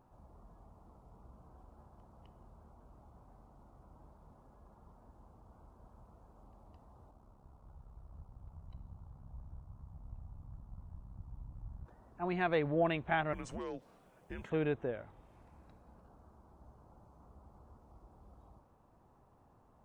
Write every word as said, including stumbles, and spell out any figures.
And we have a warning pattern as well included there.